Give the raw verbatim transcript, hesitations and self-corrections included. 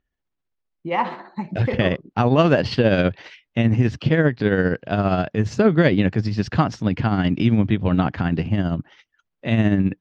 Yeah, I Okay, do. I love that show, and his character, uh, is so great, you know, 'cause he's just constantly kind even when people are not kind to him, and